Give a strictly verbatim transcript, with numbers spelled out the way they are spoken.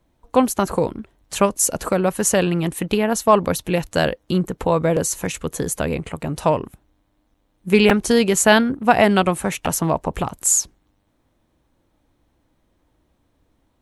Stockholms nation, trots att själva försäljningen för deras valborgsbiljetter inte påbörjades först på tisdagen klockan tolv. William Tygesen var en av de första som var på plats.